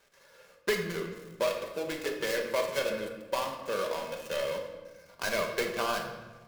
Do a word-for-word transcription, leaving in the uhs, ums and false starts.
Big news, but before we get there, Buck's got a new sponsor on the show. I know, big time.